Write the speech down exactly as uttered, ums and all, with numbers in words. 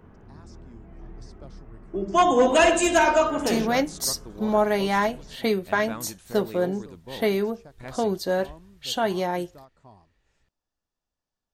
Diwynt, moreau, rhywfaint, ddwfn, rhyw, powdr, sioeau.